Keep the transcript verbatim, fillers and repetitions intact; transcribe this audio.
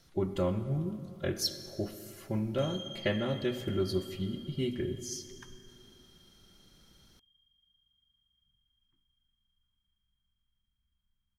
O'Donohue als profunder Kenner der Philosophie Hegels.